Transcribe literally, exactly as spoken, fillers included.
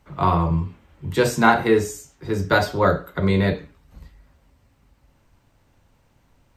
um, just not his his best work. I mean, it